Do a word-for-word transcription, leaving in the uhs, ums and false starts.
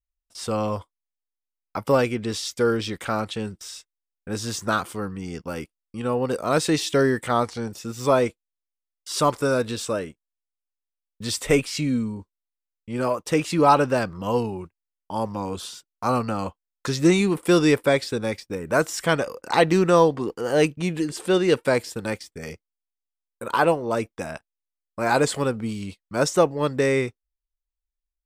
So I feel like it just stirs your conscience, and it's just not for me. Like, you know, when, it, when I say stir your conscience, it's like something that just like just takes you, you know, it takes you out of that mode almost. I don't know, because then you would feel the effects the next day. That's kind of, I do know, but like you just feel the effects the next day, and I don't like that. Like, I just want to be messed up one day,